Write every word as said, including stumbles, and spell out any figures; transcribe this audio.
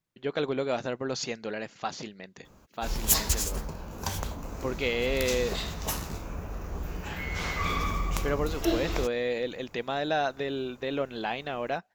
Yo calculo que va a estar por los cien dólares fácilmente. Fácilmente lo. Porque es... Pero por supuesto, el, el tema de la, del, del online ahora